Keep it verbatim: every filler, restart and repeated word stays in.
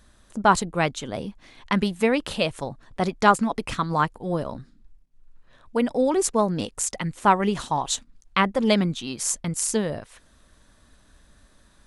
the butter gradually and be very careful that it does not become like oil. When all is well mixed and thoroughly hot, add the lemon juice and serve.